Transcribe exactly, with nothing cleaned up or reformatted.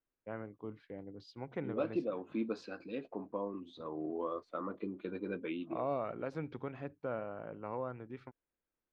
يعمل جولف يعني، بس ممكن نبقى دلوقتي نس... بقوا فيه، بس هتلاقيه في كومباوندز او في اماكن كده كده بعيد يعني. اه لازم تكون حتة اللي هو نضيفة